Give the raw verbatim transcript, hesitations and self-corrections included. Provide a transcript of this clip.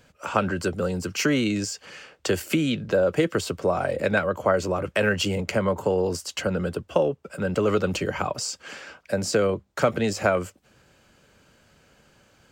hundreds of millions of trees to feed the paper supply, and that requires a lot of energy and chemicals to turn them into pulp and then deliver them to your house. And so companies have